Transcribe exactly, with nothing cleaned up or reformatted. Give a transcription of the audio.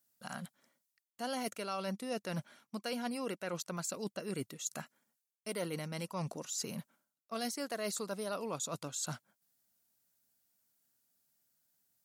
Tällä hetkellä olen työtön, mutta ihan juuri perustamassa uutta yritystä. Edellinen meni konkurssiin. Olen siltä reissulta vielä ulosotossa.